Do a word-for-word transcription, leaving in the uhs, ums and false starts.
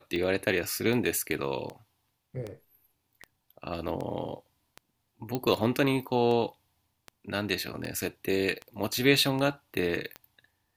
って言われたりはするんですけど、ええ、あの僕は本当にこうなんでしょうね、そうやってモチベーションがあって